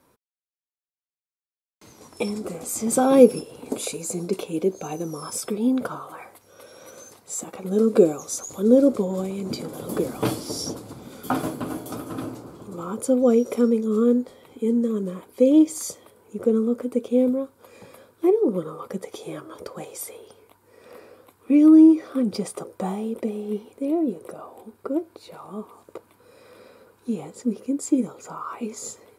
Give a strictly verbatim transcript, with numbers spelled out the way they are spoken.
And this is Ivy, and she's indicated by the moss green collar. Second little girls, one little boy and two little girls. Lots of white coming on in on that face. You gonna look at the camera? I don't want to look at the camera, Twacy. Really? I'm just a baby. There you go. Good job. Yes, we can see those eyes.